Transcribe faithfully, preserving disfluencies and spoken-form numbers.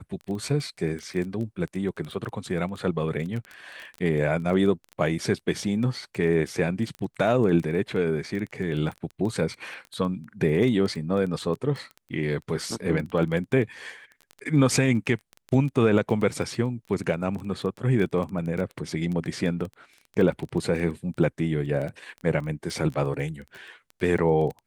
pupusas, que siendo un platillo que nosotros consideramos salvadoreño, eh, han habido países vecinos que se han disputado el derecho de decir que las pupusas son de ellos y no de nosotros. Y eh, pues Ujú. eventualmente, no sé en qué punto de la conversación, pues ganamos nosotros y de todas maneras, pues seguimos diciendo que las pupusas es un platillo ya meramente salvadoreño. Pero